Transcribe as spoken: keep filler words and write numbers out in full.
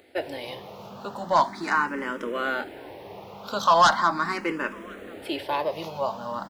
แบบไหนอ่ะก็กูบอก พี อาร์ ไปแล้วแต่ว่าคือเขาอะทำมาให้เป็นแบบสีฟ้าแบบที่มึงบอกแล้วอะ